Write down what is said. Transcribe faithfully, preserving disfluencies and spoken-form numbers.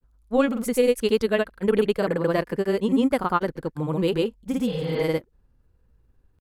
கேட்டுகள் கண்டுபிடிக்கப்படுவதற்கு நீண்ட காலத்துக்கு முன்பே இது இருந்தது.